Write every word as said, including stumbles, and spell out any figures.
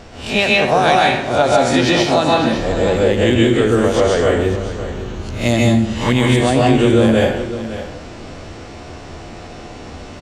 And they do get very frustrated. And when you explain to them that